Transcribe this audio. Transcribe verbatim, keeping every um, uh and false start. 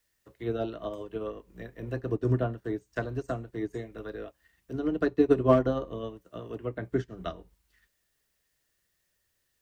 Work ചെയ്താൽ ഒരു എന്തൊക്കെ ബുദ്ധിമുട്ടാണ് ഫേസ് ചലഞ്ചസ് ആണ് ഫേസ് ചെയ്യേണ്ടി വരിക എന്നുള്ളതിനെ പറ്റിയൊക്കെ ഒരുപാട് ഒരുപാട് കൺഫ്യൂഷൻ ഉണ്ടാവും.